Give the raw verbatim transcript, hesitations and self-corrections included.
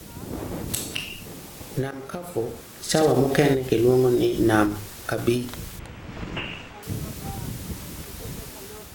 Nam kafo sawa mukene ke luongo ni Nam Abi.